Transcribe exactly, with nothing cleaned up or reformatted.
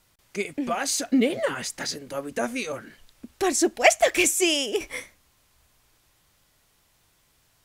¿Qué pasa, nena? ¿Estás en tu habitación? ¡Por supuesto que sí!